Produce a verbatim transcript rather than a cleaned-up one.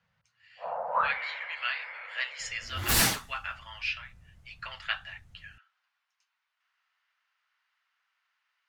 qui lui-même rallie ses hommes à la fois Avranchin et contre-attaque.